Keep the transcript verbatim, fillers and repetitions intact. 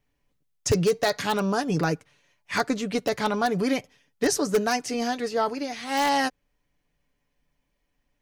to get that kind of money. Like, how could you get that kind of money? We didn't, this was the nineteen hundreds, y'all. We didn't have